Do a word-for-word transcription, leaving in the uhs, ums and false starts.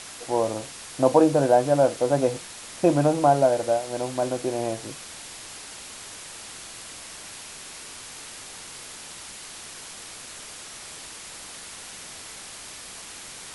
por, no por intolerancia a la lactosa, que, que menos mal, la verdad, menos mal no tienes eso.